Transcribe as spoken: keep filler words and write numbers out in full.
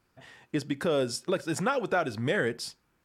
is because, like, it's not without its merits.